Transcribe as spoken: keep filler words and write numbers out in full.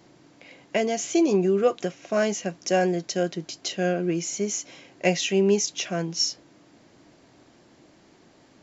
And as seen in Europe, the fines have done little to deter racist extremist chants.